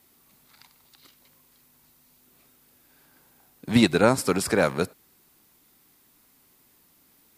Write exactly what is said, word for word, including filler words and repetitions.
Videre står det skrevet: